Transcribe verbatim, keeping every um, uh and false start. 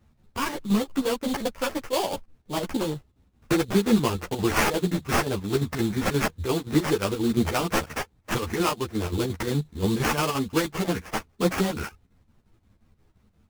But might be open to the perfect role, like me. In a given month, over seventy percent of LinkedIn users don't visit other leading job sites. So if you're not looking on LinkedIn, you'll miss out on great candidates like Sandra.